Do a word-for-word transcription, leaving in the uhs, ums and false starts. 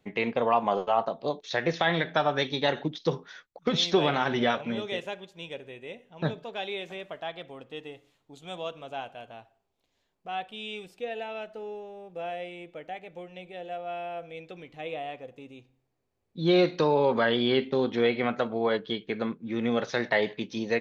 Maintain कर, बड़ा मजा आता, तो सेटिस्फाइंग लगता था देख के, यार कुछ तो कुछ नहीं तो भाई, बना नहीं लिया हम आपने लोग इसे। ऐसा कुछ नहीं करते थे। हम लोग तो खाली ऐसे पटाखे फोड़ते थे, उसमें बहुत मज़ा आता था। बाकी उसके अलावा तो भाई पटाखे फोड़ने के अलावा मेन तो मिठाई आया करती थी। ये तो भाई, ये तो जो है कि मतलब वो है कि एक एकदम यूनिवर्सल टाइप की चीज है